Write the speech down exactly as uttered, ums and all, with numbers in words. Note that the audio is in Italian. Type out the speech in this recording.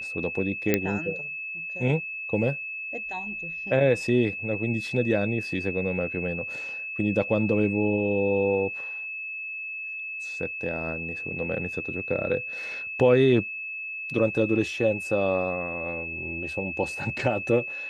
Dopodiché, È comunque... tanto, ok. Mm? Com'è? È tanto. Eh sì, una quindicina di anni, sì, secondo me più o meno. Quindi da quando avevo sette anni, secondo me, ho iniziato a giocare. Poi durante l'adolescenza mm, mi sono un po' stancato